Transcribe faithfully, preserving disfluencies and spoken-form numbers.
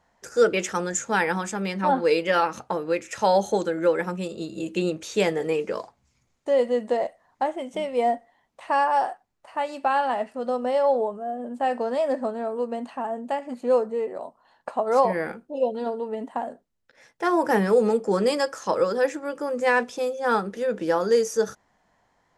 特别长的串，然后上面它嗯，围着哦围着超厚的肉，然后给你给你片的那种。对对对，而且这边它它一般来说都没有我们在国内的时候那种路边摊，但是只有这种烤肉是，会有那种路边摊。但我感觉我们国内的烤肉，它是不是更加偏向，就是比较类似